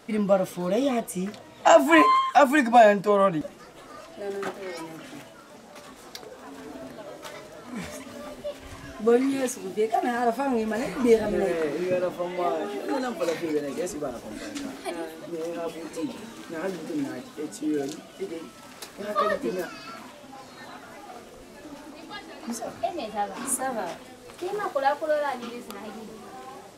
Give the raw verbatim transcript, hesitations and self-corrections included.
Irimbar fora yati. Afrika, Afrika ba antorodi. Bonye su be kana ara fangi mane be ga mane. Eh, ara fama. Na pala be ne gesi ba kompa. Ne ga buti. Na ga buti na etiyo. Ide. Ka ka tina. Kisa. Eh, ça va. Ça va. Kima kula kula la ni sina hidi.